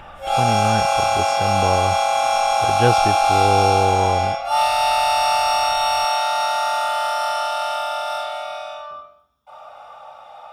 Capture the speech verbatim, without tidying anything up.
twenty-ninth of December, or just before